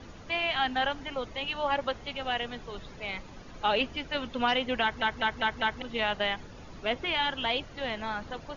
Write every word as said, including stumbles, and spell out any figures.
इतने अ, नरम दिल होते हैं कि वो हर बच्चे के बारे में सोचते हैं। अ, इस चीज से तुम्हारी जो डांट लाट लाट लाट लाट मुझे याद आया। वैसे यार लाइफ जो है ना सब कुछ